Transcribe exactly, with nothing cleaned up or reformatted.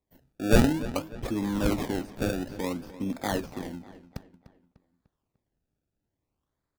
One of the two major service roads in Iceland.